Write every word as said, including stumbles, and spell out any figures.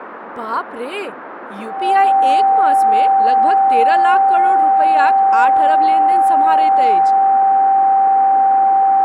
बाप रे! यूपीआई एक मासमे लगभग तेरह लाख करोड़ रुपैयाक आठ अरब लेनदेन सम्हारैत अछि।